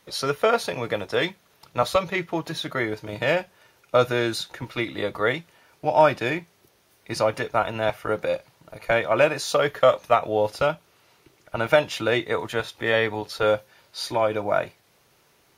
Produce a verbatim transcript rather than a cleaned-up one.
So the first thing we're going to do, now some people disagree with me here, others completely agree. What I do is I dip that in there for a bit. Okay, I let it soak up that water, and eventually it will just be able to slide away.